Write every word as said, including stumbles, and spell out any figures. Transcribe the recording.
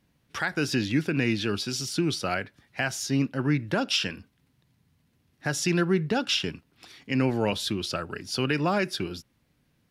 practices euthanasia or assisted suicide has seen a reduction, has seen a reduction in overall suicide rates. So they lied to us.